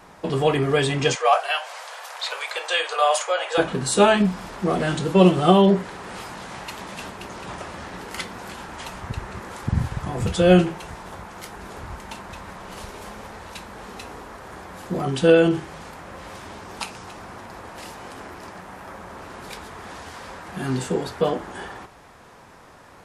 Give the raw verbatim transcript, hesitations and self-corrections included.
The volume of resin just right now, so we can do the last one exactly the same, right down to the bottom of the hole, half a turn, one turn, and the fourth bolt.